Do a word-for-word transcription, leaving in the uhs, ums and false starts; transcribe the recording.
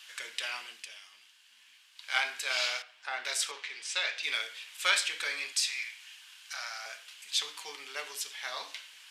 go down and down. And, uh, and as Hawkins said, you know, first you're going into, uh, shall we call them levels of hell?